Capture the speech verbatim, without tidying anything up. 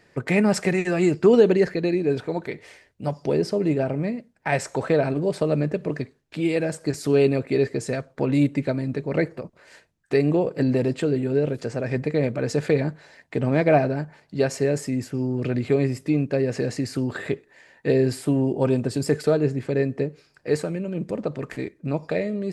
¿Por qué no has querido ir? Tú deberías querer ir. Es como que no puedes obligarme a escoger algo solamente porque quieras que suene o quieres que sea políticamente correcto. Tengo el derecho de yo de rechazar a gente que me parece fea, que no me agrada, ya sea si su religión es distinta, ya sea si su, ge- eh, su orientación sexual es diferente. Eso a mí no me importa porque no cae en mis